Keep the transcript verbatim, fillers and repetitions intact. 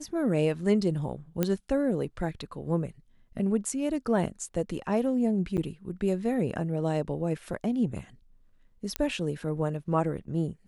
Miss Murray of Lindenholm was a thoroughly practical woman, and would see at a glance that the idle young beauty would be a very unreliable wife for any man, especially for one of moderate means.